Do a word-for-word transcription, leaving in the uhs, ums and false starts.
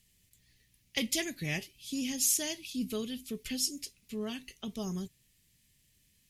A Democrat, he has said he voted for President Barack Obama.